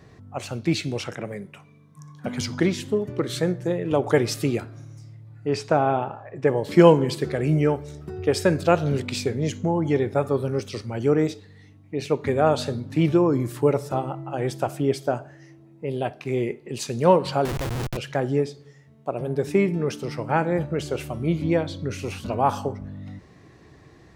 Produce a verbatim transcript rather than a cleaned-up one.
al Santísimo Sacramento, a Jesucristo presente en la Eucaristía. Esta devoción, este cariño que es central en el cristianismo y heredado de nuestros mayores, es lo que da sentido y fuerza a esta fiesta en la que el Señor sale por nuestras calles para bendecir nuestros hogares, nuestras familias, nuestros trabajos,